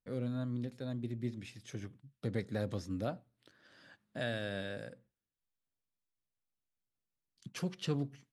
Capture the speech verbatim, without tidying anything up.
Öğrenen milletlerden biri bizmişiz çocuk bebekler bazında. Ee, Çok çabuk